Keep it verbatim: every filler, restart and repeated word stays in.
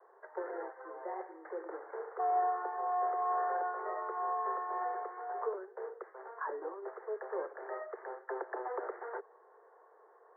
por la ciudad interior. Con Alonso Torres.